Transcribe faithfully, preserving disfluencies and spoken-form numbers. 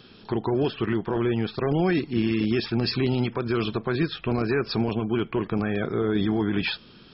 к руководству или управлению страной, и если население не поддержит оппозицию, то надеяться можно будет только на его величество.